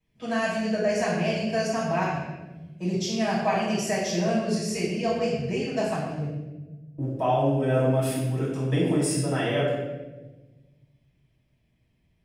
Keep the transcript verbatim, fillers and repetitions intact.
Tô na Avenida das Américas, na Barra. Ele tinha quarenta e sete anos e seria o herdeiro da família. O Paulo era uma figura tão bem conhecida na época.